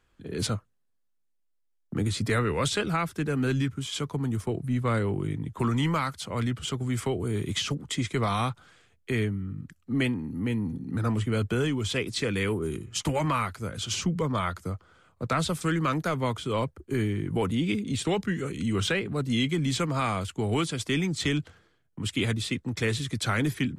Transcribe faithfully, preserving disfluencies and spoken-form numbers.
altså, man kan sige, det har vi jo også selv haft det der med, lige pludselig så kunne man jo få, vi var jo en kolonimagt, og lige pludselig så kunne vi få øh, eksotiske varer, øhm, men, men man har måske været bedre i U S A til at lave øh, stormarkeder, altså supermarkeder, og der er selvfølgelig mange, der er vokset op, øh, hvor de ikke, i store byer i U S A, hvor de ikke ligesom har skulle have råd til at tage stilling til, måske har de set den klassiske tegnefilm